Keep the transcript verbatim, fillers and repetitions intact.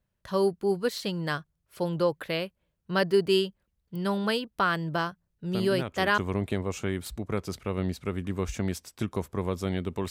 ꯊꯧꯄꯨꯕꯁꯤꯡꯅ ꯐꯣꯡꯗꯣꯛꯈ꯭ꯔꯦ ꯃꯗꯨꯗꯤ ꯅꯣꯡꯃꯩ ꯄꯥꯟꯕ ꯃꯤꯑꯣꯏ ꯇꯔꯥ